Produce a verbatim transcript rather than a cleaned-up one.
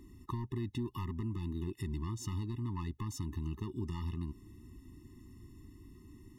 Cooperative urban ബാങ്കുകൾ എന്നിവ സഹകരണ വായ്പാ സംഘങ്ങൾക്ക് ഉദാഹരണം.